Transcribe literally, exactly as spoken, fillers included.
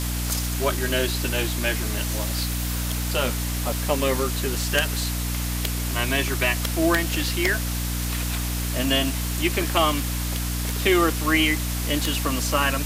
what your nose-to-nose measurement was. So I've come over to the steps and I measure back four inches here, and then you can come two or three inches from the side. I'm